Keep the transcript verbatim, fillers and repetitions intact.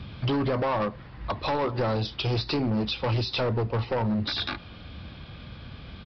Abdul-Jabbar apologized to his teammates for his terrible performance.